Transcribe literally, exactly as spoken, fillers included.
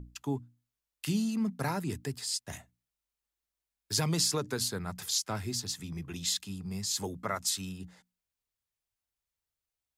kým právě teď jste. Zamyslete se nad vztahy se svými blízkými, svou prací